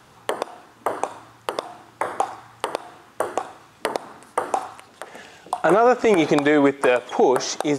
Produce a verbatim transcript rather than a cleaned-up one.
Another thing you can do with the push is